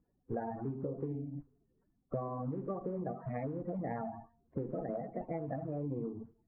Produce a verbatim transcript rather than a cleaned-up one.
là nicotine. Còn nicotine độc hại như thế nào thì có lẽ các em đã nghe nhiều